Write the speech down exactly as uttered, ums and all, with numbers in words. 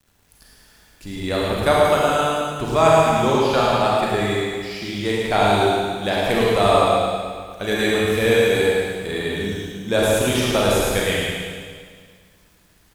כי ההרפתקה מוכנה טובה, היא לא שם רק כדי שיהיה קל להקל אותה על ידי מנחה ולהפריש אותה לשחקנים.